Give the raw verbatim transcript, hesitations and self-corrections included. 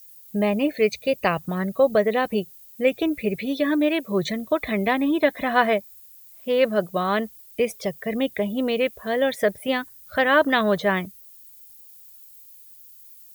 मैंने फ्रिज के तापमान को बदला भी, लेकिन फिर भी यह मेरे भोजन को ठंडा नहीं रख रहा है। हे भगवान, इस चक्कर में कहीं मेरे फल और सब्जियां खराब ना हो जाएं।